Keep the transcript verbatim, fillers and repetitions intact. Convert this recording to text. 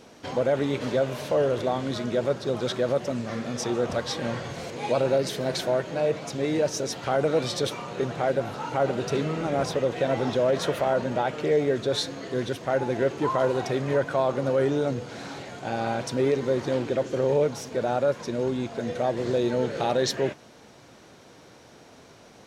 Whatever you can give for, as long as you can give it, you'll just give it and, and, and see where it takes you. Know. What it is for the next fortnight, to me, that's, that's part of it. It's just been part of part of the team, and that's what I've kind of enjoyed so far. I've been back here. You're just you're just part of the group. You're part of the team. You're a cog in the wheel, and uh, to me, it'll be, you know, get up the road, get at it. You know, you can probably, you know, Paddy spoke.